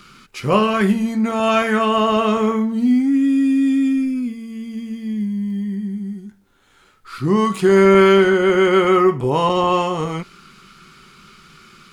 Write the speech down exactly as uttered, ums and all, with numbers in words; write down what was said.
چاهینایامی شکر بان